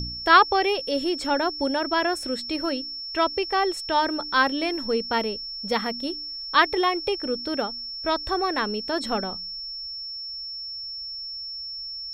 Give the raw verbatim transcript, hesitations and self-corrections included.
ତା'ପରେ ଏହି ଝଡ଼ ପୁନର୍ବାର ସୃଷ୍ଟି ହୋଇ ଟ୍ରପିକାଲ୍ ଷ୍ଟର୍ମ ଆର୍ଲେନ୍ ହୋଇପାରେ, ଯାହାକି ଆଟଲାଣ୍ଟିକ୍ ଋତୁର ପ୍ରଥମ ନାମିତ ଝଡ଼ ।